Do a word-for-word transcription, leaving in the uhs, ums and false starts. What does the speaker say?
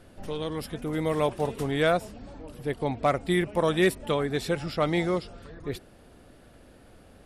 Todos los que tuvimos la oportunidad de compartir proyecto y de ser sus amigos,